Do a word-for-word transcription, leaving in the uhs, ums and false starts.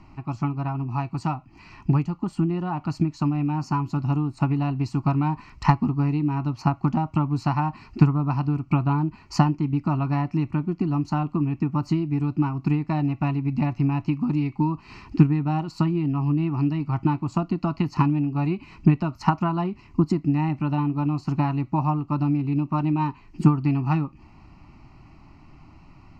आकर्षण गराउनु भएको छ। बैठकको शून्य र आकस्मिक समयमा सांसदहरू छविलाल विश्वकर्मा, ठाकुर गैरी, माधव सापकोटा, प्रभु शाह, ध्रुवबहादुर प्रधान, शान्ति विक लगायतले प्रकृति लम्सालको मृत्युपछि विरोधमा उत्रिएका नेपाली विद्यार्थीमाथि गरिएको दुर्व्यवहार सही नहुने भन्दै घटनाको सत्य तथ्य छानबिन गरी मृतक छात्रलाई उचित न्याय प्रदान गर्न सरकारले पहल कदमी लिनुपर्नेमा जोड दिनुभयो।